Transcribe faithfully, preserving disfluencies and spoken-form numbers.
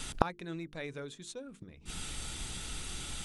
I can only pay those who serve me.